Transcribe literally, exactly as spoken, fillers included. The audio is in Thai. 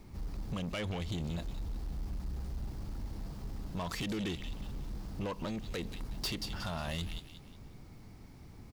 เหมือนไปหัวหินน่ะหมอคิดดูดิรถมันติดชิบหาย